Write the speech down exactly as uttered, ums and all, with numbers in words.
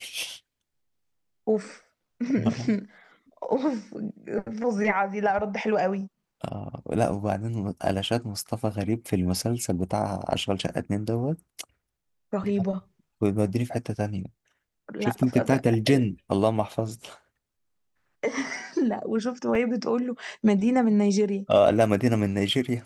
اوف. اوف. فظيعة دي، لا رد حلو قوي. آه لا، وبعدين قلشات مصطفى غريب في المسلسل بتاع أشغال شقة اتنين دوت. لا، رهيبة. ويوديني في حتة تانية. لا شفت انت ف... بتاعت الجن، اللهم احفظنا. لا، وشفت وهي بتقول له مدينة من نيجيريا. اه لا، مدينة من نيجيريا.